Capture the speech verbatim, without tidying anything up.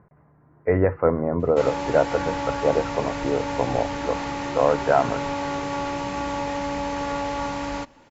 Ella fue miembro de los piratas espaciales conocidos como los Starjammers.